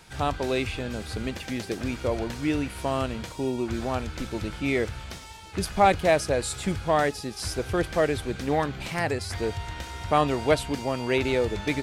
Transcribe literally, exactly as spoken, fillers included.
compilation of some interviews that we thought were really fun and cool that we wanted people to hear. This podcast has two parts. It's the first part is with Norm Pattis, the founder of Westwood One Radio, the biggest